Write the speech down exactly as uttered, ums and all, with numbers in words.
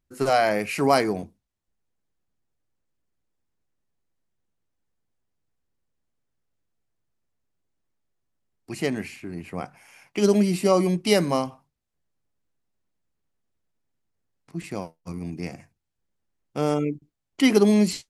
在室外用？不限制室内室外。这个东西需要用电吗？不需要用电。嗯，这个东西